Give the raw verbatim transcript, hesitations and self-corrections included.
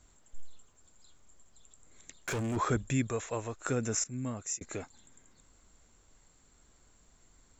кому хабибов авокадос максика